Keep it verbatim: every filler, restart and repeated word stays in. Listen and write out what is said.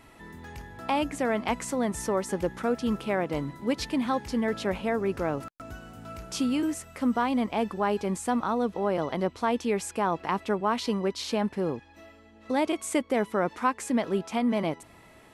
Eggs are an excellent source of the protein keratin, which can help to nurture hair regrowth. To use, combine an egg white and some olive oil and apply to your scalp after washing with shampoo. Let it sit there for approximately ten minutes.